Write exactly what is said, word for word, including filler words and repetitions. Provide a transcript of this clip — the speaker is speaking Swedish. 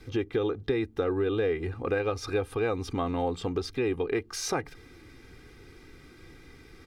Logical Data Relay och deras referensmanual som beskriver exakt